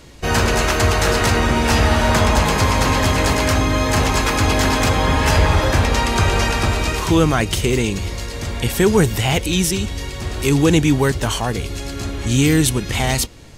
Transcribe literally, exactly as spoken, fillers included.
Who am I kidding? If it were that easy, it wouldn't be worth the heartache. Years would pass